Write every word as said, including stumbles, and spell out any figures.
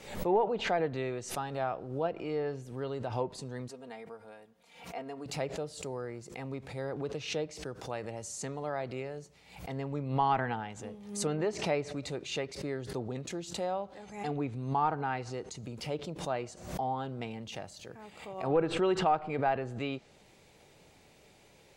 But what we try to do is find out what is really the hopes and dreams of a neighborhood. And then we take those stories and we pair it with a Shakespeare play that has similar ideas, and then we modernize it. Mm-hmm. So in this case, we took Shakespeare's The Winter's Tale, okay. and we've modernized it to be taking place on Manchester. Oh, cool. And what it's really talking about is the